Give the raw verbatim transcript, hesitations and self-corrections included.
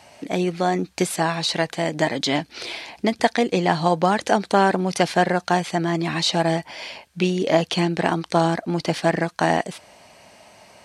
أيضا تسعة عشرة درجة. ننتقل إلى هوبارت أمطار متفرقة ثمانية عشر. بكامبرا أمطار متفرقة